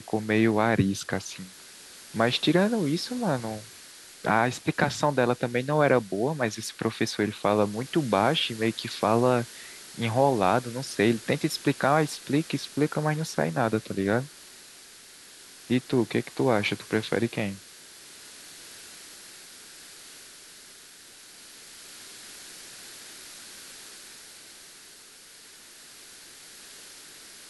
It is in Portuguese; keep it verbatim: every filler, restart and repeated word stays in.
ficou meio arisca, assim. Mas tirando isso, mano, a explicação dela também não era boa, mas esse professor ele fala muito baixo e meio que fala enrolado, não sei. Ele tenta explicar, explica, explica, mas não sai nada, tá ligado? E tu, o que que tu acha? Tu prefere quem?